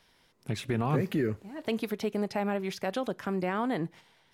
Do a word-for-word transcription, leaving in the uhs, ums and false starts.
Thanks for being on. Thank you. Yeah, thank you for taking the time out of your schedule to come down and